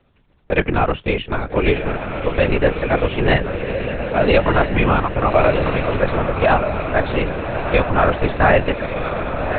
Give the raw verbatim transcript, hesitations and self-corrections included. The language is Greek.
Πρέπει να αρρωστήσουν, να κολλήσουν το πενήντα τοις εκατό συν ένα. Δηλαδή έχω ένα τμήμα, να θέλω να παραδείγμα είκοσι τέσσερα παιδιά, εντάξει, και έχουν αρρωστήσει τα έντεκα.